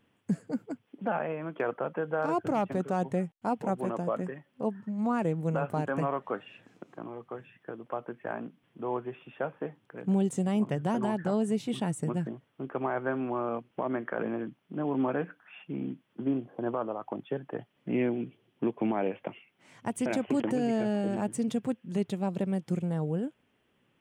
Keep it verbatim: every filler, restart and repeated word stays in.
Da, e, nu chiar toate, dar... Aproape toate, aproape toate. Parte. O mare bună da, parte. Suntem norocoși. Suntem norocoși că după atâția ani, douăzeci și șase, cred. Mulți înainte, da, da, douăzeci și șase, da. Încă mai avem uh, oameni care ne, ne urmăresc și vin să ne vadă la concerte. E un lucru mare ăsta. Ați început, ați început de ceva vreme turneul?